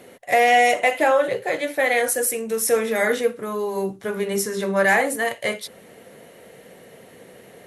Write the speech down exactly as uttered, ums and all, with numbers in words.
É, é que a única diferença, assim, do Seu Jorge pro, pro Vinícius de Moraes, né, é que